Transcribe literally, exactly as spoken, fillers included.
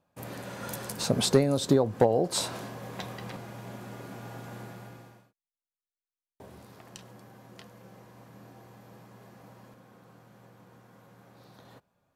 Some stainless steel bolts.